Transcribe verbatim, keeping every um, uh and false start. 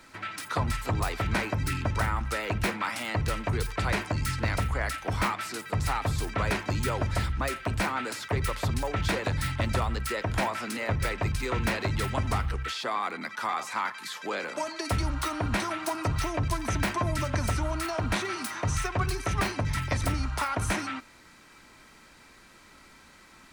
Comes to life nightly, brown bag in my hand, ungrip tightly. Snap, crackle, hops at the top so rightly. Yo, might be time to scrape up some more cheddar. And on the deck, pause and airbag the gill netter. Yo, I'm rockin' Rashad in the car's hockey sweater. What are you gonna do when the crew brings some brew like a Zoo and L G? seventy-three, it's me, Potsy.